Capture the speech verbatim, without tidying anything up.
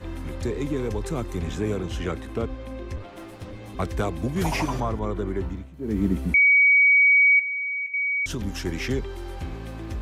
Ege ve Batı Akdeniz'de yarın sıcaklıklar, hatta bugün için Marmara'da bile bir iki derecelik nasıl yükselişi